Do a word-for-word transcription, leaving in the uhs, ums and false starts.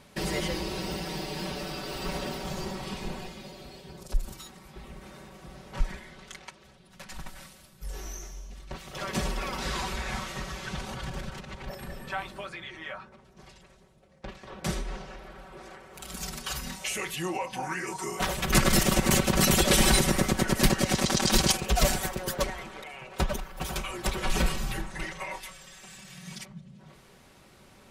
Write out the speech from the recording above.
Position. Change positive here. Shut you up real good.